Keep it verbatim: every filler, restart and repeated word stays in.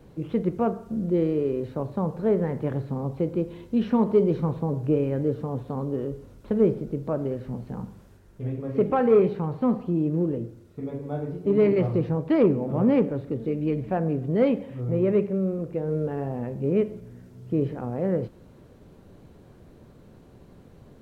C'était pas des chansons très intéressantes. C'était, ils chantaient des chansons de guerre, des chansons de... Vous savez, c'était pas des chansons. C'est pas les chansons qu'ils voulaient. Ils les laissaient chanter, vous comprenez, parce que ces vieilles femmes, ils venaient, mais il y avait comme un guet qui...